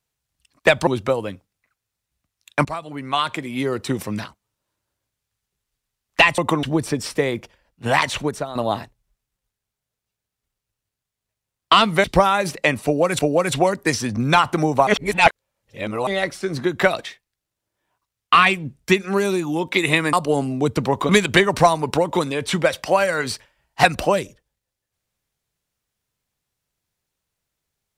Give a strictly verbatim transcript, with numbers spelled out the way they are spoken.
that Brooklyn was building and probably mock it a year or two from now. That's what's at stake. That's what's on the line. I'm very surprised, and for what it's for what it's worth, this is not the move I Exton's a good coach. I didn't really look at him and problem with the Brooklyn. I mean, the bigger problem with Brooklyn, their two best players haven't played.